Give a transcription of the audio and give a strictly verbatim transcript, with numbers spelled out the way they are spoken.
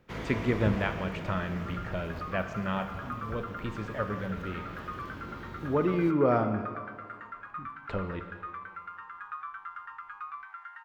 to give them that much time, because that's not what the piece is ever going to be. What do you um, totally